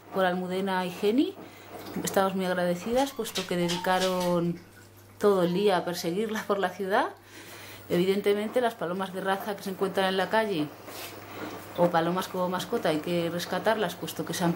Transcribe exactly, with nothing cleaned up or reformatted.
Por Almudena y Geni estamos muy agradecidas, puesto que dedicaron todo el día a perseguirla por la ciudad. Evidentemente las palomas de raza que se encuentran en la calle o palomas como mascota hay que rescatarlas, puesto que se han